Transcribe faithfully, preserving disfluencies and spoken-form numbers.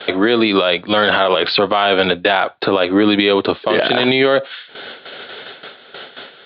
like, really like learn how to like survive and adapt to like really be able to function yeah. in New York.